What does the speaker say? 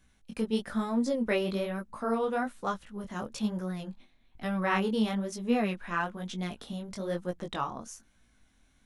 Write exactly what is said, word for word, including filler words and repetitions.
It could be combed and braided or curled or fluffed without tingling, and Raggedy Ann was very proud when Jeanette came to live with the dolls.